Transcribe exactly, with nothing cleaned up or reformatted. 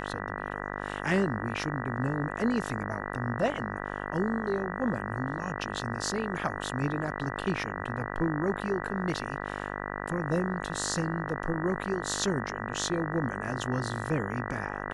said the beetle, and we shouldn't have known anything about them then. Only a woman who lodges in the same house made an application to the parochial committee for them to send the parochial surgeon to see a woman, as was very bad.